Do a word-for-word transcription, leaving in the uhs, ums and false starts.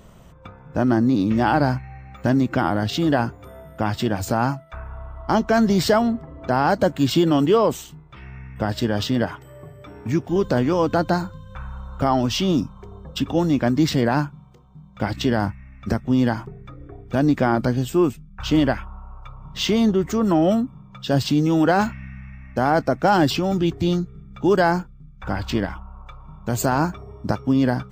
tana ni ña'ra tani ka'ra xira kachira sa ankandishaun tata kishino Dios kachira xira yuku tayo tata kaoshin chikuni kandishera kachira dakuira tani kata Jesús xira shindu chunon shashinyura tata ka shun bitin kura kachira tasa dakuira